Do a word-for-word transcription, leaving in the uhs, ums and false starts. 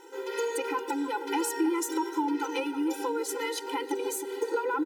即刻登入 s b s dot com dot a u forward slash cantonese 瀏覽